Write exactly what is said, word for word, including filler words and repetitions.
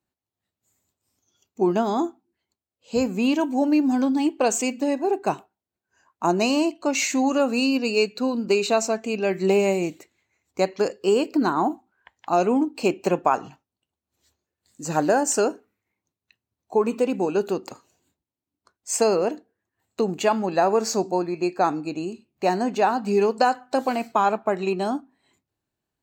पुणे हे वीरभूमी म्हणूनही प्रसिद्ध आहे बरं का. अनेक शूरवीर येथून देशासाठी लढले आहेत. त्यातलं एक नाव अरुण खेत्रपाल. झालं असं, कोणीतरी बोलत होतं, सर, तुमच्या मुलावर सोपवलेली कामगिरी त्यानं ज्या धीरोदात्तपणे पार पडली ना,